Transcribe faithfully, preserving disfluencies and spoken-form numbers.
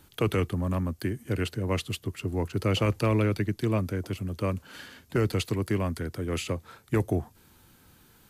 toteutumaan ammattijärjestöjen vastustuksen vuoksi. Tai saattaa olla jotenkin tilanteita, sanotaan työtaistelutilanteita, joissa joku